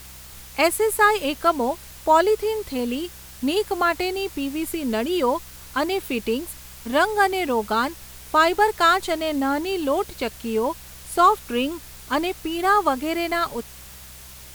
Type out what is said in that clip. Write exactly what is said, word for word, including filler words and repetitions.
SSI એકમો polythene થેલી, નીક માટેની પીવીસી નળીઓ અને ફિટિંગ્સ, રંગ અને રોગાન, ફાઇબર કાચ અને નાની લોટ ચક્કીઓ, સોફ્ટ ડ્રિંક અને પીણાં વગેરેના ઉત્પાદનો